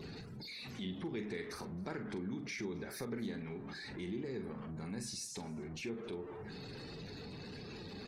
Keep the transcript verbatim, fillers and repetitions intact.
Il pourrait être Bartoluccio da Fabriano et l'élève d'un assistant de Giotto.